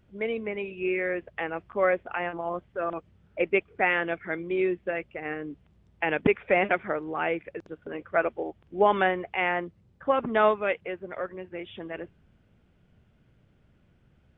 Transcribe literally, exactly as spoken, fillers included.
many, many years. And of course, I am also a big fan of her music and, and a big fan of her life. Is just an incredible woman. And Club Nova is an organization that is